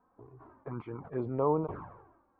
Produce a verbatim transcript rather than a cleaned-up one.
engine is known